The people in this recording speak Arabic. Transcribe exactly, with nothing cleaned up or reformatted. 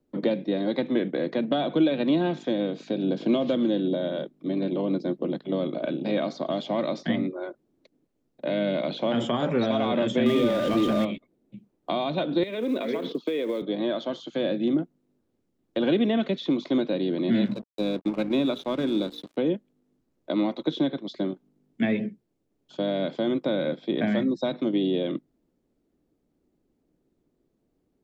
بجد يعني كانت م- كانت بقى كل اغانيها في في ال- في النوع ده من ال من الغنى، زي ما بقول لك، اللي هو اللي هي أص- اشعار اصلا، ايوه. آه، اشعار اشعار اشعار آه، شاميه، عربيه اشعار دي اه. شاميه. اه اشعار زي غالبا اشعار صوفيه برضو، يعني هي اشعار صوفيه قديمه. الغريب ان هي ما كانتش مسلمه تقريبا، يعني هي امم. كانت مغنيه الاشعار الصوفيه. آه، ما اعتقدش ان هي كانت مسلمه. ايوه. ف- فاهم انت، في الفن تمام. ساعات ما بي